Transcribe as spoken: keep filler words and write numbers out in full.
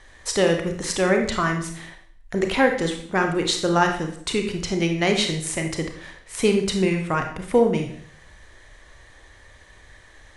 stirred with the stirring times, and the characters round which the life of two contending nations centred seemed to move right before me.